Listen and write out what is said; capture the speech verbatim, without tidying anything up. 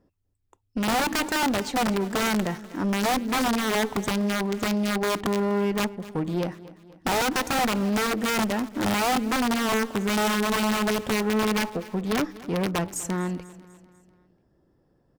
N'awakatanda ki mu Uganda amanyiddwa nnyo olw'okuzannya obuzannyo obwetooloolera ku kulya. N'awakatanda Munnayuganda amanyiddwa nnyo olw'okuzannya obuzannyo obwetooloolera ku kulya ye Robert Sande.